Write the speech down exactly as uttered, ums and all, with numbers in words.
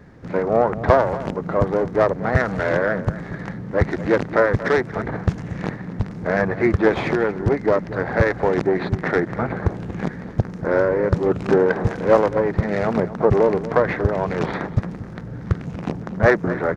They won't talk because they've got a man there and they could get fair treatment. And if he just sure that we got the halfway decent treatment, uh, it would uh, elevate him and put a little pressure on his neighbors, I